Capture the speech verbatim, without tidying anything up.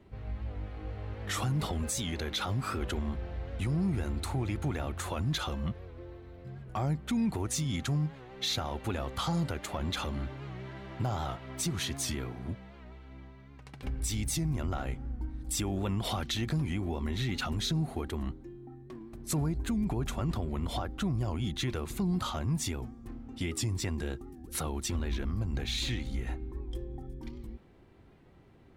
传统技艺的长河中，永远脱离不了传承，而中国技艺中少不了它的传承，那就是酒。几千年来，酒文化植根于我们日常生活中。作为中国传统文化重要一支的丰坛酒，也渐渐地走进了人们的视野。